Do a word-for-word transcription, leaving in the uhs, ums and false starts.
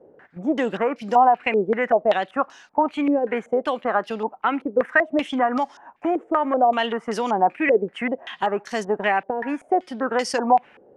dix degrés. Puis dans l'après-midi, les températures continuent à baisser. Température donc un petit peu fraîche, mais finalement conforme au normal de saison. On n'en a plus l'habitude avec treize degrés à Paris, sept degrés seulement